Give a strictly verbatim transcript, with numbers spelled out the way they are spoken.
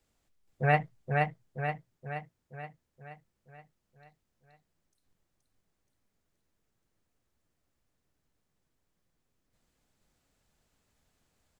ใช่ไหมใช่ไหมใช่ไหมใช่ไหมใช่ไหมใช่ไหมใช่ไหมใช่ไหมใช่ไหม